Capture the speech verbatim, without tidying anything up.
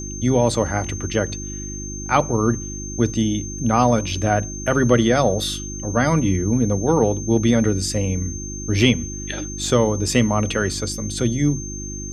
You also have to project outward with the knowledge that everybody else around you in the world will be under the same regime. Yeah. So the same monetary system. So you